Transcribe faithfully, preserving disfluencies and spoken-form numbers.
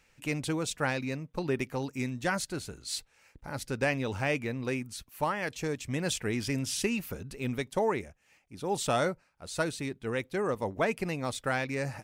into Australian political injustices. Pastor Daniel Hagan leads Fire Church Ministries in Seaford in Victoria. He's also Associate Director of Awakening Australia